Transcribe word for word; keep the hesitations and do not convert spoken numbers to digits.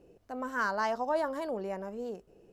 แต่มหาลัยเขาก็ยังให้หนูเรียนนะพี่